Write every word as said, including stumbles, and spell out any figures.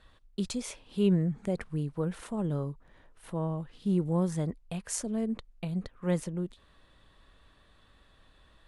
It is him that we will follow, for he was an excellent and resolute.